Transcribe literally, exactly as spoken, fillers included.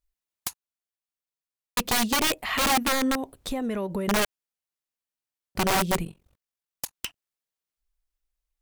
gĩcunjĩ kĩa igĩrĩ harĩ ithano kĩa mĩrongo ĩnana na igĩrĩ